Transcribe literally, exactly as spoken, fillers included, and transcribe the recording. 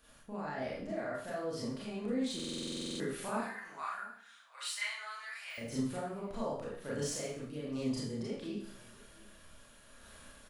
Why, there are fellows in Cambridge who brew fire and water or stand on their heads in front of a pulpit for the sake of getting into the dicky.